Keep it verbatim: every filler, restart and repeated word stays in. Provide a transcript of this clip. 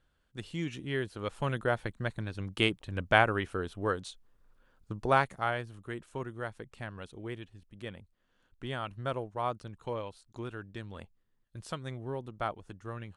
The huge ears of a phonographic mechanism gaped in a battery for his words. The black eyes of great photographic cameras awaited his beginning. Beyond, metal rods and coils glittered dimly, and something whirled about with a droning